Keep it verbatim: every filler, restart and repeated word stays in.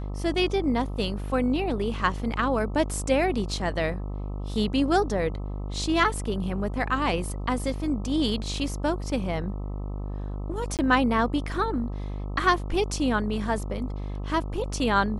so they did nothing for nearly half an hour but stare at each other, he bewildered, she asking him with her eyes as if indeed she spoke to him. "What am I now become? Have pity on me, husband, have pity on